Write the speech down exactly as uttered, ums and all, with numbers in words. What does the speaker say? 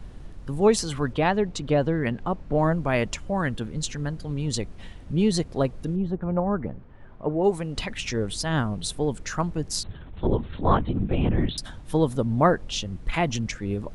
The voices were gathered together and upborne by a torrent of instrumental music, music like the music of an organ, a woven texture of sounds, full of trumpets, full of flaunting banners, full of the march and pageantry of